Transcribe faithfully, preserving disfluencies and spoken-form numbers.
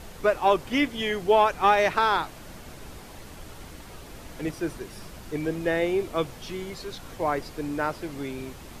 but I'll give you what I have. And he says this, in the name of Jesus Christ the Nazarene,